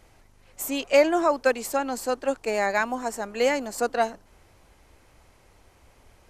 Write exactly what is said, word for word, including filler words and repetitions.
Sí, él nos autorizó a nosotros que hagamos asamblea y nosotras